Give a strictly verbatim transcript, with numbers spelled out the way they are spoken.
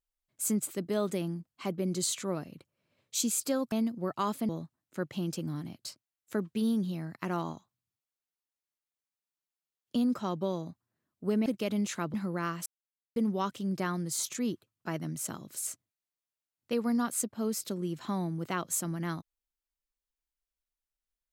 Since the building had been destroyed, she still were often for painting on it, for being here at all. In Kabul, women could get in trouble and harassed, even walking down the street by themselves. They were not supposed to leave home without someone else.